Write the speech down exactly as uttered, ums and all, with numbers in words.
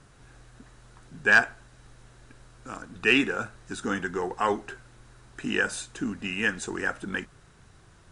that uh, data is going to go out P S two D in, so we have to make